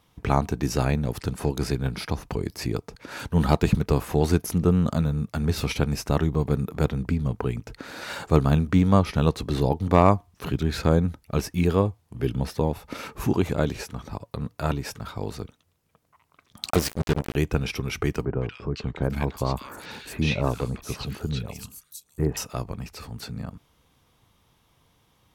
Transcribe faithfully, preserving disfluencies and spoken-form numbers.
plante Design auf den vorgesehenen Stoff projiziert. Nun hatte ich mit der Vorsitzenden einen, ein Missverständnis darüber, wer den Beamer bringt. Weil mein Beamer schneller zu besorgen war, Friedrichshain, als ihrer, Wilmersdorf, fuhr ich eiligst nach, eiligst nach Hause. Als ich mit dem Gerät eine Stunde später wieder zurück im Ferienhaus war, schien er aber nicht zu funktionieren. Es aber nicht zu funktionieren.